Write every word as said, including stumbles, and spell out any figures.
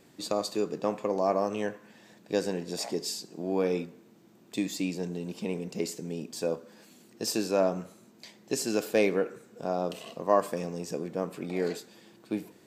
sauce to it, but don't put a lot on here because then it just gets way too seasoned and you can't even taste the meat. So this is um, this is a favorite of, of our families that we've done for years. We've